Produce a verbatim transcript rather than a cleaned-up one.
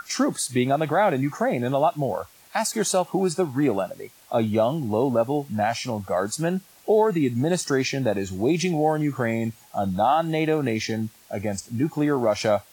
troops being on the ground in Ukraine, and a lot more. Ask yourself, who is the real enemy? A young, low-level National Guardsman, or the administration that is waging war in Ukraine, a non-NATO nation, against nuclear Russia,